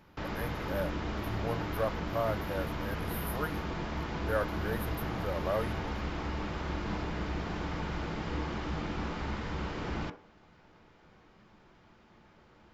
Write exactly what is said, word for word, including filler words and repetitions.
Anchor app. If you want to drop a podcast, man, it's free. There are creation tools that allow you to